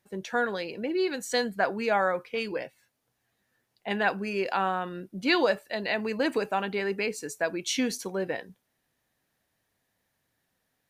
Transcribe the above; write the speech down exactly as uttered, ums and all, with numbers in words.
internally, maybe even sins that we are okay with and that we um, deal with and, and we live with on a daily basis, that we choose to live in.